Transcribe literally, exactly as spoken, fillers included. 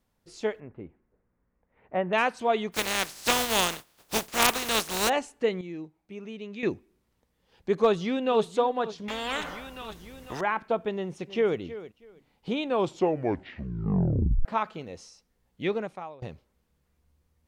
certainty. And that's why you can have someone who probably knows less than you be leading you. Because you know so much more wrapped up in insecurity. He knows so much cockiness. You're going to follow him.